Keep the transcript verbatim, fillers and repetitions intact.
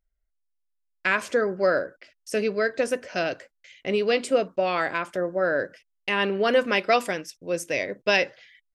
after work. So he worked as a cook and he went to a bar after work, and one of my girlfriends was there, but